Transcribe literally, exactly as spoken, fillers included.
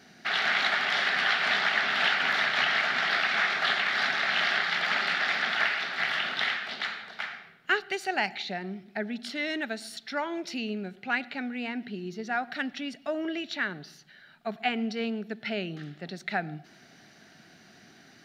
At this election, a return of a strong team of Plaid Cymru M Ps is our country's only chance of ending the pain that has come.